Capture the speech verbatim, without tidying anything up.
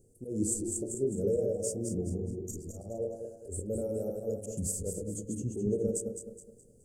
jsme jistí službu měli a já jsem ji dlouhodobě přiznával, to znamená nějaká lepší strategičtější komunikace.